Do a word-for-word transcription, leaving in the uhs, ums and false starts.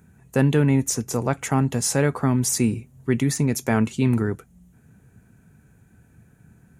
then donates its electron to cytochrome c, reducing its bound heme group.